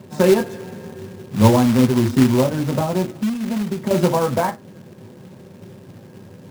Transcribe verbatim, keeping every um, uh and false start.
say it. No, I'm going to receive letters about it, even because of our back